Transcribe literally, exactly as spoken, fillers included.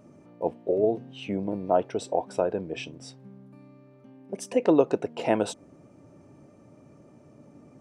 of all human nitrous oxide emissions. Let's take a look at the chemistry.